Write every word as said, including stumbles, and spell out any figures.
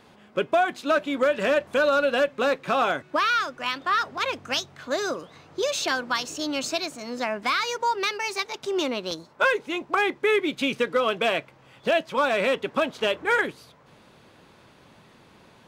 But Bart's lucky red hat fell out of that black car. Wow, Grandpa, what a great clue. You showed why senior citizens are valuable members of the community. I think my baby teeth are growing back. That's why I had to punch that nurse.